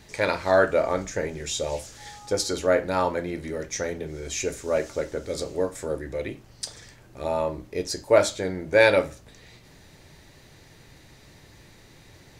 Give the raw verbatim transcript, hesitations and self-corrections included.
kind of hard to untrain yourself, just as right now many of you are trained in the shift right click that doesn't work for everybody. Um, it's a question then of